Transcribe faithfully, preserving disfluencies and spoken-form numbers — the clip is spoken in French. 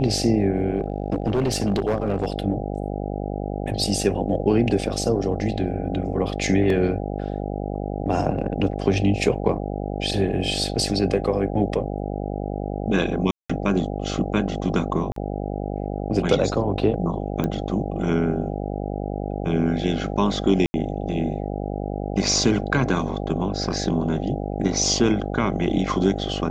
laisser, euh, on doit laisser le droit à l'avortement. Même si c'est vraiment horrible de faire ça aujourd'hui, de, de vouloir tuer euh, bah, notre progéniture, quoi. Je sais, je sais pas si vous êtes d'accord avec moi ou pas. Mais moi, je suis pas du, je suis pas du tout d'accord. Vous êtes moi, pas d'accord, ok? Non, pas du tout. Euh, euh, je, je pense que les, les, les seuls cas d'avortement, ça c'est mon avis, les seuls cas, mais il faudrait que ce soit